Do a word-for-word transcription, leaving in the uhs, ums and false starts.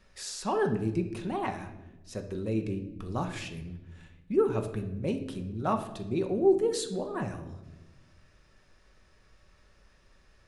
"Solemnly declare," said the lady, blushing, "you have been making love to me all this while."